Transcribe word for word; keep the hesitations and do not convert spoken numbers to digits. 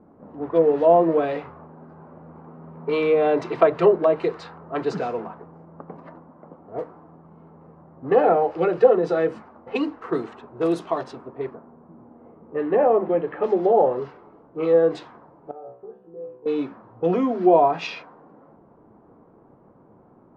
will go a long way. And if I don't like it, I'm just out of luck. All right. Now, what I've done is I've paint-proofed those parts of the paper. And now I'm going to come along and uh, first make a blue wash